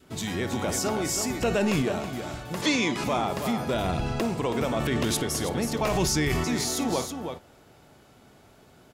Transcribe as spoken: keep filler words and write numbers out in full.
De Educação e Cidadania. Viva a Vida! Um programa feito especialmente para você e sua...